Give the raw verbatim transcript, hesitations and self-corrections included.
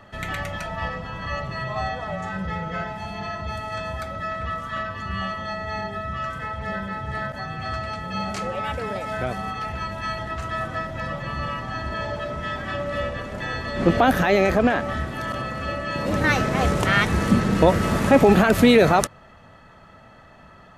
สวยน่าดูเลยครับคุณป้าขายยังไงครับน่ะให้ให้ทานให้ผมทานฟรีเหรอครับ